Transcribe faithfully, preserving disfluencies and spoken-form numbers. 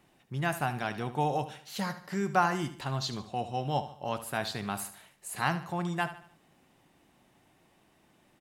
皆さんが旅行をひゃくばい楽しむ方法もお伝えしています。参考になって